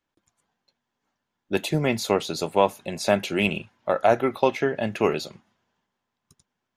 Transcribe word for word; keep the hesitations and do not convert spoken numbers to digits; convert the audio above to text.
The two main sources of wealth in Santorini are agriculture and tourism.